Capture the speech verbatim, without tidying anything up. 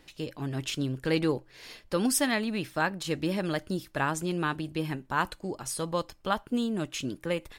i o nočním klidu. Tomu se nelíbí fakt, že během letních prázdnin má být během pátků a sobot platný noční klid